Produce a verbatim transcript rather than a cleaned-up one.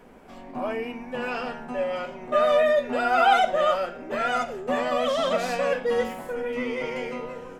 Oj, na, na, na, na, na, na, now shall be free.